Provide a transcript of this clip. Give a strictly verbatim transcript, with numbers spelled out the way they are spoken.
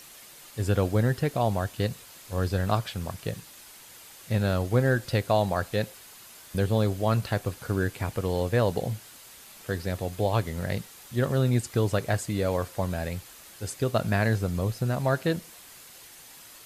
Is it a winner-take-all market, or is it an auction market? In a winner-take-all market, there's only one type of career capital available. For example, blogging, right? You don't really need skills like S E O or formatting. The skill that matters the most in that market